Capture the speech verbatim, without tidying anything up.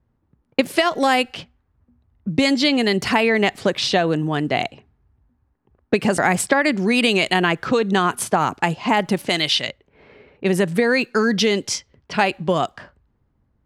It felt like binging an entire Netflix show in one day because I started reading it and I could not stop. I had to finish it. It was a very urgent type book.